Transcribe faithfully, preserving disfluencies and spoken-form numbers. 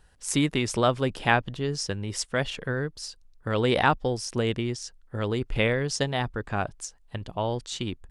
See these lovely cabbages and these fresh herbs, early apples, ladies, early pears and apricots, and all cheap.